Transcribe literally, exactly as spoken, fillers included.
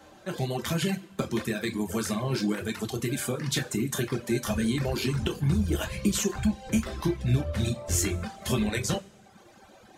Pendant le trajet, papotez avec vos voisins, jouez avec votre téléphone, chatter, tricoter, travailler, manger, dormir et surtout économiser. Prenons l'exemple